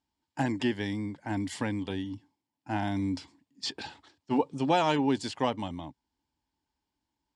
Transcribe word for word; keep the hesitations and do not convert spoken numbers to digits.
and giving and friendly. And the, the way I always describe my mum